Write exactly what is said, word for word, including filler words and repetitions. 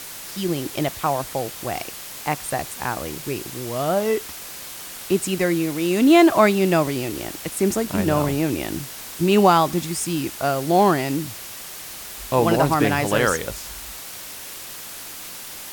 healing in a powerful way. X X Allie. Wait, what? It's either you reunion or you know reunion. It seems like you I know, know reunion. Meanwhile, did you see uh, Lauren? Oh, one Lauren's of the harmonizers. Being hilarious.